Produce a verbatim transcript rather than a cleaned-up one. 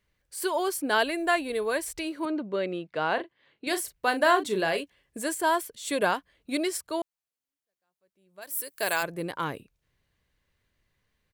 سُہ اوس نالندہ یونیورسٹی ہُنٛد بٲنی کار یۄس پنداہ جولائی زٕ ساس شُراہ یونیسکو ثقافتی ورثہ قرار دِنہٕ آیہِ۔